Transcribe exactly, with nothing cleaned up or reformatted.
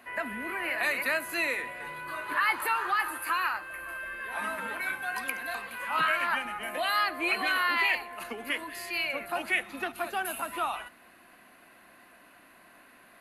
나 모르겠네. Hey, Jesse. I don't want to talk. 와, 와, 비와이. 오케이, 오케이. 혹시 오케이, 진짜 타짜네, 타짜.